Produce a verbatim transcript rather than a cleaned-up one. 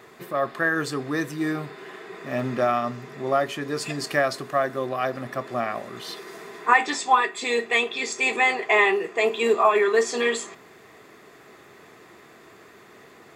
Our prayers are with you, and um, well, actually, this newscast will probably go live in a couple of hours. I just want to thank you, Stephen, and thank you, all your listeners.